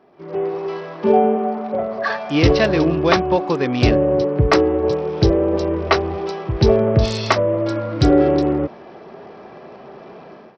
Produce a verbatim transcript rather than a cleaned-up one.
Y échale un buen poco de miel.